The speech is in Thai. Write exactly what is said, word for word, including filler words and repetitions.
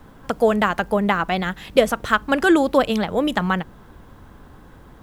ตะโกนด่าตะโกนด่าไปนะเดี๋ยวสักพักมันก็รู้ตัวเองแหละว่ามีแต่มัน